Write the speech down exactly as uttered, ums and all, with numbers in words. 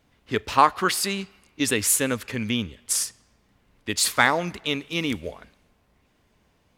Hypocrisy is a sin of convenience that's found in anyone.